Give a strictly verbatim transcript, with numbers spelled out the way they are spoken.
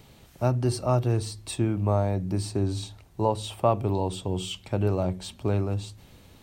Add this artist to my This Is Los Fabulosos Cadillacs playlist.